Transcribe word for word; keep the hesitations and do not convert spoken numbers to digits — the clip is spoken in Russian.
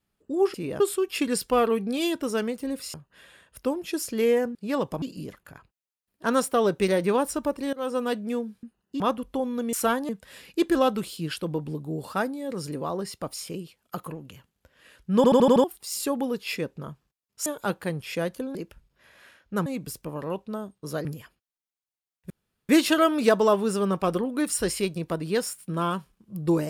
ужасу через пару дней это заметили все, в том числе Елопа и Ирка. Она стала переодеваться по три раза на дню, и маду тоннами сани, и пила духи, чтобы благоухание разливалось по всей округе. Но, но, но, но все было тщетно. Окончательно нам и бесповоротно за льне. Вечером я была вызвана подругой в соседний подъезд на дуэль.